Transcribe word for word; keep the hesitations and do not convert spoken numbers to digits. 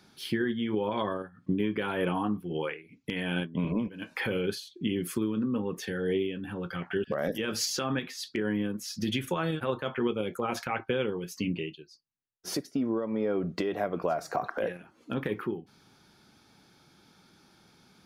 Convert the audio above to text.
here you are, new guy at Envoy, and mm-hmm. you've been at Coast. You flew in the military and helicopters. Right. You have some experience. Did you fly a helicopter with a glass cockpit or with steam gauges? sixty Romeo did have a glass cockpit. Yeah. Okay, cool.